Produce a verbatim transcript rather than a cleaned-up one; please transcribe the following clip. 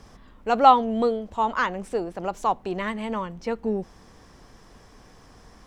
รับรองมึงพร้อมอ่านหนังสือสำหรับสอบปีหน้าแน่นอนเชื่อกู